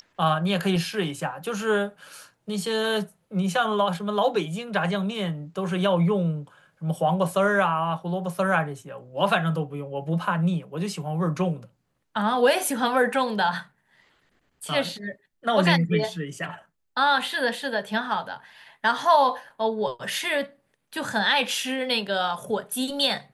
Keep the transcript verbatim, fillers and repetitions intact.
啊，你也可以试一下，就是那些你像老什么老北京炸酱面，都是要用什么黄瓜丝儿啊、胡萝卜丝儿啊这些，我反正都不用，我不怕腻，我就喜欢味儿重的啊，我也喜欢味儿重的，确啊。实，我那我觉得你可以感觉。试一下。啊，是的，是的，挺好的。然后呃，我是就很爱吃那个火鸡面，